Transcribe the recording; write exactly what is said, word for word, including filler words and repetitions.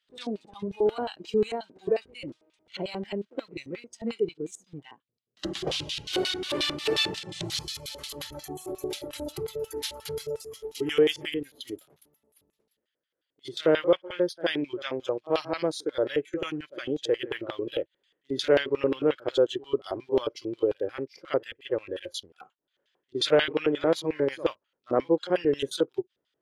각종 정보와 교양, 오락 등 다양한 프로그램을 전해드리고 있습니다. 브이오에이 세계뉴스입니다. 이스라엘과 팔레스타인 무장정파 하마스 간의 휴전 협상이 재개된 가운데 이스라엘군은 오늘 가자지구 남부와 중부에 대한 추가 대피령을 내렸습니다. 이스라엘군은 이날 성명에서 남북 한 유니트 북